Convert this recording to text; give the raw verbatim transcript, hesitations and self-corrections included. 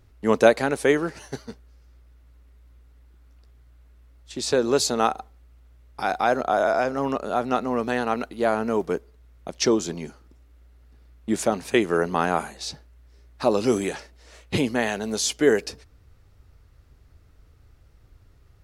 You want that kind of favor? She said, listen, I, I, I, I don't, I've not known a man. I'm not, yeah, I know, but I've chosen you. You found favor in my eyes. Hallelujah. Amen. In the Spirit.